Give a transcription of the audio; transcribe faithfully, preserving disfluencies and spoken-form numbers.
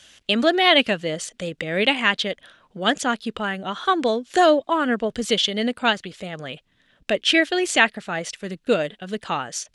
Emblematic of this, they buried a hatchet, once occupying a humble though honorable position in the Crosby family, but cheerfully sacrificed for the good of the cause.